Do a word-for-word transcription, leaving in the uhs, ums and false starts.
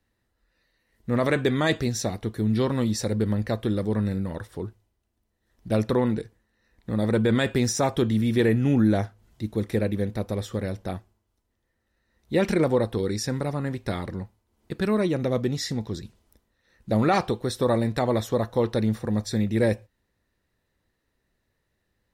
Non avrebbe mai pensato che un giorno gli sarebbe mancato il lavoro nel Norfolk. D'altronde, non avrebbe mai pensato di vivere nulla di quel che era diventata la sua realtà. Gli altri lavoratori sembravano evitarlo, e per ora gli andava benissimo così. Da un lato, questo rallentava la sua raccolta di informazioni dirette.